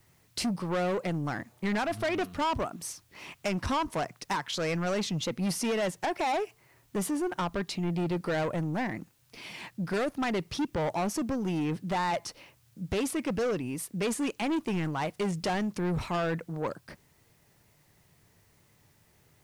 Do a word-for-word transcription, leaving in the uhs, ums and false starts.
to grow and learn. You're not afraid of problems and conflict, actually, in relationship. You see it as, okay, this is an opportunity to grow and learn. Growth-minded people also believe that basic abilities, basically anything in life, is done through hard work.